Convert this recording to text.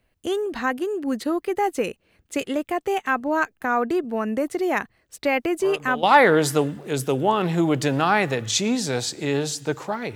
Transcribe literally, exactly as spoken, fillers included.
ᱤᱧ ᱵᱷᱟᱹᱜᱤᱧ ᱵᱩᱡᱷᱟᱹᱣ ᱠᱮᱫᱟ ᱡᱮ ᱪᱮᱫ ᱞᱮᱠᱟᱛᱮ ᱟᱵᱚᱣᱟᱜ ᱠᱟᱹᱣᱰᱤ ᱵᱚᱱᱫᱮᱡ ᱨᱮᱭᱟᱜ ᱥᱴᱨᱟᱴᱮᱡᱤ ᱟᱵᱚ... The liar is the, is the one who would deny that Jesus is the Christ.